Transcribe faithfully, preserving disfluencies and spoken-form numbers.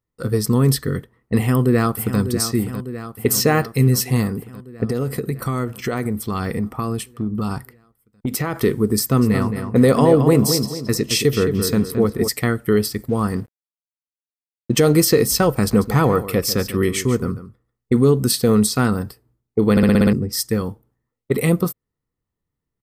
of his loinskirt and held it out for them to see. It sat in his hand, a delicately carved dragonfly in polished blue black. He tapped it with his thumbnail, and they all winced as it shivered and sent forth its characteristic whine. The Jungissa itself has no power, Ket said to reassure them. He willed the stone silent. It went eminently still. It amplified